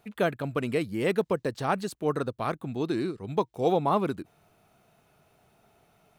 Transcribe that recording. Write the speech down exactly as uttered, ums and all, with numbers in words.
Credit card கம்பெனிங்க ஏகப்பட்ட charges போடுறத பார்க்கும்போது ரொம்ப கோவமா வருது.